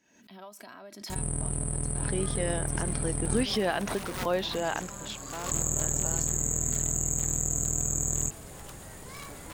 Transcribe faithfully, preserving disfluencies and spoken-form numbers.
herausgearbeitet haben. Gespräche, andere Gerüche, andere Geräusche, andere Sprachen. Das war